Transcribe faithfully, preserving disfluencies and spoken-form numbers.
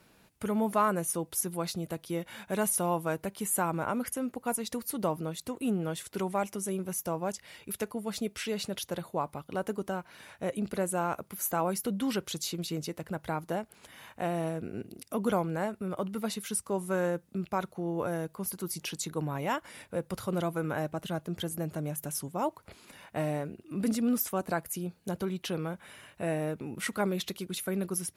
promowane są psy właśnie takie rasowe, takie same, a my chcemy pokazać tą cudowność, tą inność, w którą warto zainwestować i w taką właśnie przyjaźń na czterech łapach. Dlatego ta impreza powstała. Jest to duże przedsięwzięcie tak naprawdę, e, ogromne. Odbywa się wszystko w Parku Konstytucji trzeciego maja pod honorowym patronatem prezydenta miasta Suwałk. E, będzie mnóstwo atrakcji, na to liczymy. E, szukamy jeszcze jakiegoś fajnego zespołu